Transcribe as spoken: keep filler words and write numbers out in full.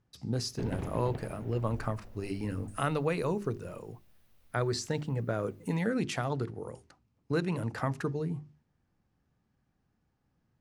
Missed it, and I thought, "Oh, okay, I'll live uncomfortably," you know. On the way over, though, I was thinking about, in the early childhood world, living uncomfortably